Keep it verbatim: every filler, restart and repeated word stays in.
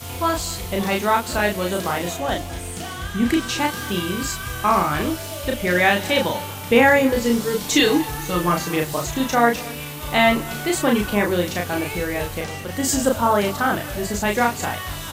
plus, and hydroxide was a minus one. You could check these on the periodic table. Barium is in group two, so it wants to be a plus two charge. And this one you can't really check on the periodic table, but this is a polyatomic. This is hydroxide.